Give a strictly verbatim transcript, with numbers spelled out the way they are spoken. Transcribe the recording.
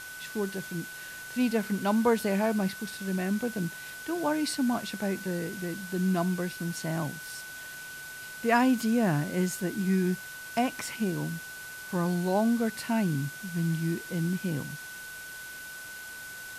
four different, three different numbers there. How am I supposed to remember them? Don't worry so much about the, the, the numbers themselves. The idea is that you exhale for a longer time than you inhale.